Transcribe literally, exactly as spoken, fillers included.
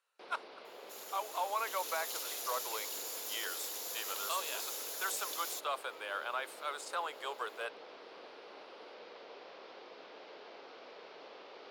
I, I want to go back to the struggling years, Stephen. There's, oh, yeah. There's, there's some good stuff in there, and I, I was telling Gilbert that